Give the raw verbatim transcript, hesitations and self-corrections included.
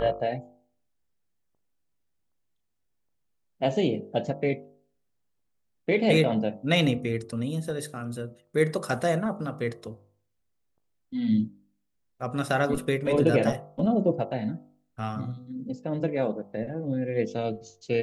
जाता है, ऐसे ही है। अच्छा पेट, पेट है इसका पेट आंसर। नहीं नहीं, पेट तो नहीं है सर इसका आंसर। पेट तो खाता है ना अपना, पेट तो हम्म। अपना सारा कुछ पेट में मैं ही तो वही तो कह जाता रहा है। हूँ ना, वो तो खाता है ना। हाँ। हम्म, इसका आंसर क्या हो सकता है यार मेरे हिसाब से।